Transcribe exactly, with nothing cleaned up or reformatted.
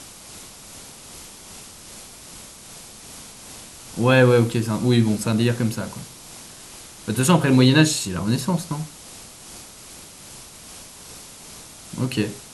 Ouais, ouais, ok, c'est un... oui, bon, c'est un délire comme ça, quoi. De toute façon, après le Moyen-Âge, c'est la Renaissance, non? Ok.